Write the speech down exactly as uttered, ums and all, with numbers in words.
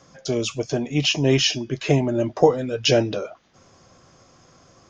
actors within each nation became an important agenda.